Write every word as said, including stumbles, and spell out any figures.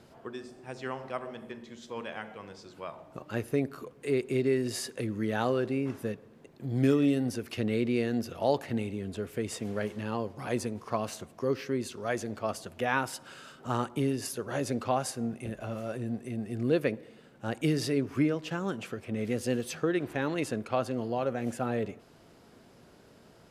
Or does, has your own government been too slow to act on this as well? I think it is a reality that millions of Canadians, all Canadians are facing right now. Rising cost of groceries, rising cost of gas, uh, is the rising cost in, in, uh, in, in, in living uh, is a real challenge for Canadians, and it's hurting families and causing a lot of anxiety.